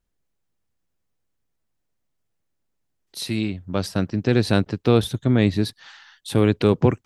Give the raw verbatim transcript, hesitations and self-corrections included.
Sí, bastante interesante todo esto que me dices, sobre todo porque